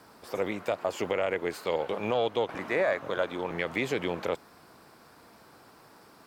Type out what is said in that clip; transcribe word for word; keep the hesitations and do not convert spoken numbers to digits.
nostra vita a superare questo nodo. L'idea è quella di un, a mio avviso, di un trasferimento